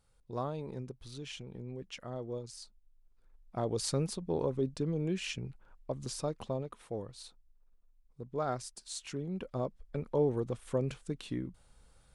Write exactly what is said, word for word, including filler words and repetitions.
Lying in the position in which I was, I was sensible of a diminution of the cyclonic force. The blast streamed up and over the front of the cube,